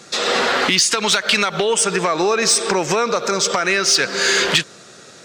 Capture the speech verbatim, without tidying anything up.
E estamos aqui na Bolsa de Valores provando a transparência de